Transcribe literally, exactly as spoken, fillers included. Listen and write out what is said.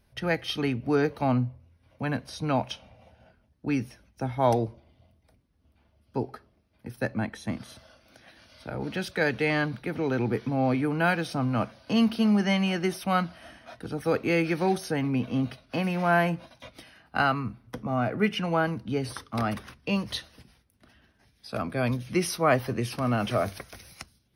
to actually work on when it's not with the whole book, if that makes sense. So we'll just go down, give it a little bit more. You'll notice I'm not inking with any of this one, because I thought, yeah, you've all seen me ink anyway. Um, my original one, yes, I inked. So I'm going this way for this one, aren't I?